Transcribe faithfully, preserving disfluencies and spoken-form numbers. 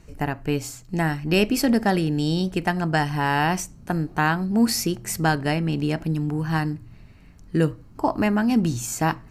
terapis. Nah, di episode kali ini kita ngebahas tentang musik sebagai media penyembuhan. Loh, kok memangnya bisa?